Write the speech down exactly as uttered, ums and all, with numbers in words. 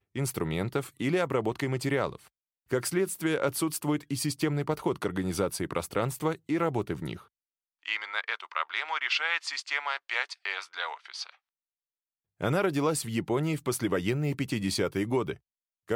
инструментов или обработкой материалов. Как следствие, отсутствует и системный подход к организации пространства и работы в них. Именно эту проблему решает система пять эс для офиса. Она родилась в Японии в послевоенные пятидесятые годы.